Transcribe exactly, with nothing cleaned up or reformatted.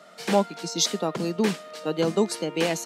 Mokykis iš kito klaidų, todėl daug stebėjęs